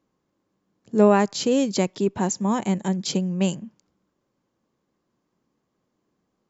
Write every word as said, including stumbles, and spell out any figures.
Loh Ah Chee Jacki Passmore and Ng Chee Meng